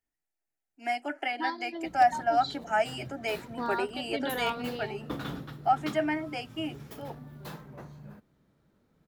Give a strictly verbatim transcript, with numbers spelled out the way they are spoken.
मेरे को ट्रेलर हाँ देख के मैंने तो ऐसा सुना लगा कुछ। कि भाई ये तो देखनी हाँ पड़ेगी, ये कितनी तो देखनी डरावनी है। पड़ेगी। और फिर जब मैंने देखी तो